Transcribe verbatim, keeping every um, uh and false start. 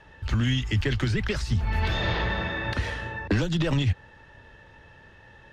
Pluie et quelques éclaircies. Lundi dernier,